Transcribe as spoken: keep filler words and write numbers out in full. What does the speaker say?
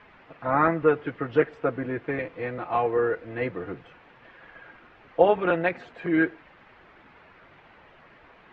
and uh, to project stability in our neighborhood. Over the next two